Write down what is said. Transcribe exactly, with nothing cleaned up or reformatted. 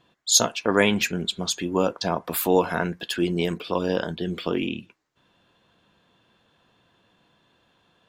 Such arrangements must be worked out beforehand between the employer and employee.